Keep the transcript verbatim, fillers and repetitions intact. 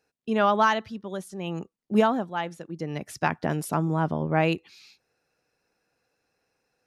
you know, a lot of people listening, we all have lives that we didn't expect on some level, right?